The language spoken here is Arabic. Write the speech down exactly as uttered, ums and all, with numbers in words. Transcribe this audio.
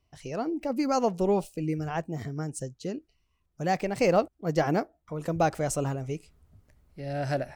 أخيرا كان في بعض الظروف اللي منعتنا احنا ما نسجل، ولكن أخيرا رجعنا. أول كم باك فيصل، أهلا فيك. يا هلا.